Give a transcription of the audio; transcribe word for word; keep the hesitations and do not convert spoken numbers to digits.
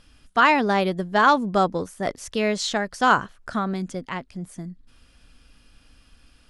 Fire lighted the valve bubbles that scares sharks off, commented Atkinson.